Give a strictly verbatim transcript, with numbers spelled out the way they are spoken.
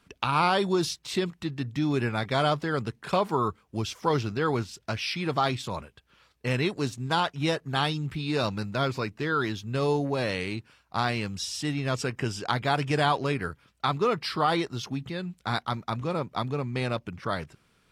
I was tempted to do it, and I got out there, and the cover was frozen. There was a sheet of ice on it, and it was not yet nine p.m., and I was like, there is no way I am sitting outside because I got to get out later. I'm going to try it this weekend. I, I'm, I'm going to I'm going to man up and try it.